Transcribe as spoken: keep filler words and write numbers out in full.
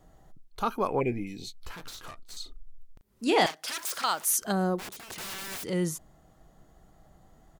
talk about one of these tax cuts. Yeah, tax cuts uh, is